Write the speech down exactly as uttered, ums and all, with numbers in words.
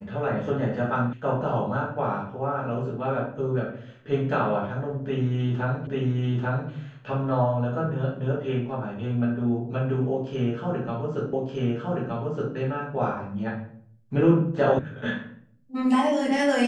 เท่าไหร่ส่วนใหญ่จะฟังเก่าๆมากกว่าเพราะว่าเรารู้สึกว่าแบบเออแบบเพลงเก่าอ่ะทั้งดนตรีทั้งตีทั้งทำนองแล้วก็เนื้อเนื้อเพลงความหมายเพลงมันดูมันดูโอเคเข้าถึงความรู้สึกโอเคเข้าถึงความรู้สึกได้มากกว่าอย่างเงี้ยไม่รู้จะโอ อืมได้เลยได้เลย